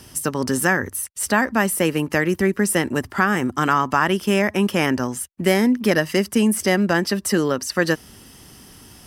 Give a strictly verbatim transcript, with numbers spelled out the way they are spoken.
desserts. Start by saving thirty-three percent with Prime on all body care and candles. Then get a fifteen stem bunch of tulips for just